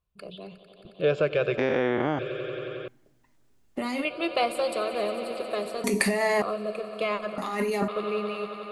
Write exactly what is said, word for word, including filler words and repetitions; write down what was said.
कर रहा है। ऐसा क्या देख प्राइवेट में पैसा ज्यादा है, मुझे तो पैसा दिख रहा है और मतलब कैब आ रही है आपको लेने।